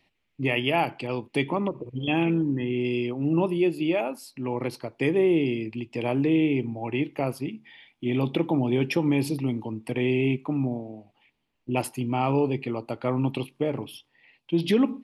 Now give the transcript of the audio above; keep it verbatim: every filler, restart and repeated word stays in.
De allá, que adopté cuando tenían eh, uno diez días, lo rescaté de literal de morir casi, y el otro como de ocho meses lo encontré como lastimado de que lo atacaron otros perros. Entonces yo lo